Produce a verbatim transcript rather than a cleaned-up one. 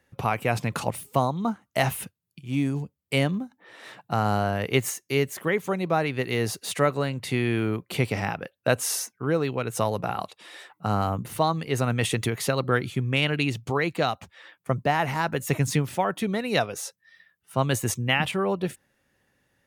podcast name called F U M, F U M. Uh, it's it's great for anybody that is struggling to kick a habit. That's really what it's all about. Um, F U M is on a mission to accelerate humanity's breakup from bad habits that consume far too many of us. F U M is this natural def-